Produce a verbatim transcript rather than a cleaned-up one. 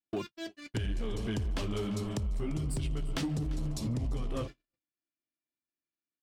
B R B-Ballen füllen sich mit Blut und Nougat ab.